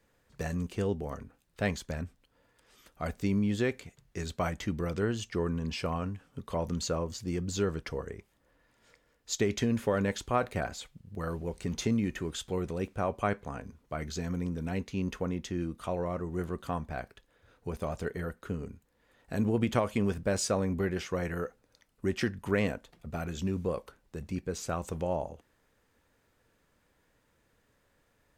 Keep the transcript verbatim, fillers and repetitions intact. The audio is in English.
Ben Kilborn. Thanks, Ben. Our theme music is by two brothers, Jordan and Sean, who call themselves The Observatory. Stay tuned for our next podcast, where we'll continue to explore the Lake Powell Pipeline by examining the nineteen twenty-two Colorado River Compact with author Eric Kuhn. And we'll be talking with best-selling British writer Richard Grant about his new book, The Deepest South of All.